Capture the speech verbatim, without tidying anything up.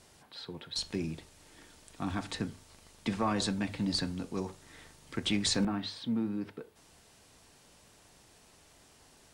sort of speed. I'll have to devise a mechanism that will produce a nice, smooth, but